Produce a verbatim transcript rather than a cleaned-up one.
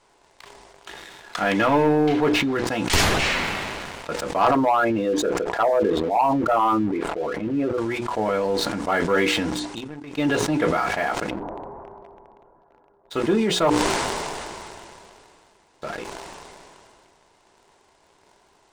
I know what you were thinking, but the bottom line is that the pellet is long gone before any of the recoils and vibrations even begin to think about happening. So do yourself right.